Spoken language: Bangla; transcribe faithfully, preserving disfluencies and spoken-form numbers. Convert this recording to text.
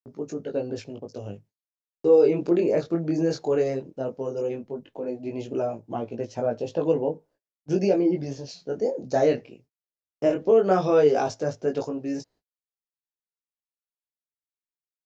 প্রচুর টাকা ইনভেস্টমেন্ট করতে হয়। তো ইম্পোর্টিং এক্সপোর্ট বিজনেস করে তারপর ধরো ইম্পোর্ট করে জিনিসগুলা মার্কেটে ছাড়ার চেষ্টা করব, যদি আমি এই বিজনেসটাতে যাই আর কি। এরপর না হয় আস্তে আস্তে যখন বিজনেস